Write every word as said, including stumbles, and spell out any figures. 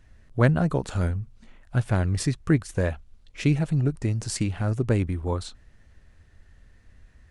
When I got home, I found Missus Briggs there, she having looked in to see how the baby was.